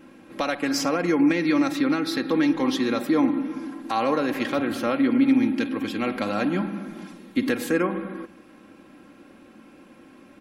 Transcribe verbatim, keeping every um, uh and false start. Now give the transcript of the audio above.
para que el salario medio nacional se tome en consideración a la hora de fijar el salario mínimo interprofesional cada año. Y tercero,